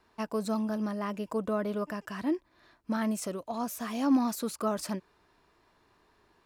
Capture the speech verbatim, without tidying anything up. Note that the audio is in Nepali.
को जङ्गलमा लागेको डढेलोका कारण मानिसहरू असहाय महसुस गर्छन्।